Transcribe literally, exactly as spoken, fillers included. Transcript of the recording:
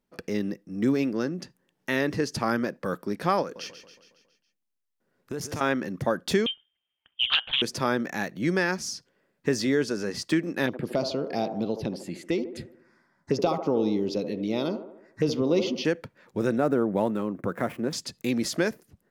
in New England and his time at Berkeley College. This time in part two, his time at UMass, his years as a student and professor at Middle Tennessee State, his doctoral years at Indiana, his relationship with another well-known percussionist, Amy Smith,